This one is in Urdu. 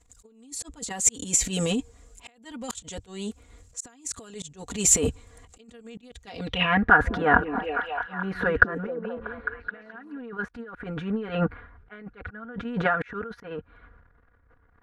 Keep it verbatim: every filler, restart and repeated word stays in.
انیس سو پچاسی عیسوی میں حیدر بخش جتوئی سائنس کالج ڈوکری سے انٹرمیڈیٹ کا امتحان پاس کیا۔ انیس سو اکانوے میں Miran university of engineering and technology Jamshoro سے